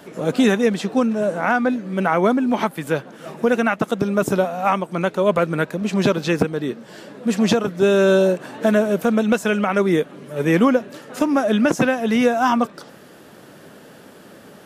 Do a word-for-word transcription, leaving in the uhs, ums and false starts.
واكيد هذا مش يكون عامل من عوامل محفزه، ولكن اعتقد المساله اعمق من هكا وابعد من هكا، مش مجرد جائزه ماليه، مش مجرد انا فما المساله المعنويه هذه الاولى، ثم المساله اللي هي اعمق